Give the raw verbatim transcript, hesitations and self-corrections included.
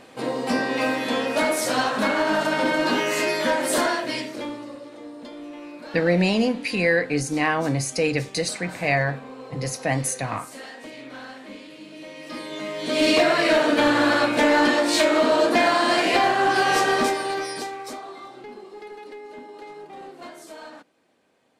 The remaining pier is now in a state of disrepair and is fenced off.